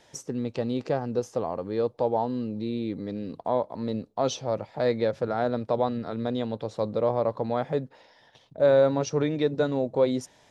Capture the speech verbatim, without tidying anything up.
هندسة الميكانيكا، هندسة العربيات طبعا دي من أ- من أشهر حاجة في العالم، طبعا ألمانيا متصدرها رقم واحد. آه، مشهورين جدا وكويس